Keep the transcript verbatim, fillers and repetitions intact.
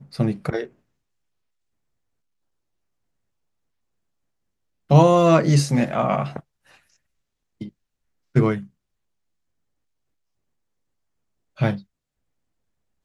その一回。ああ、いいっすね。ああ、いいすごい。はい。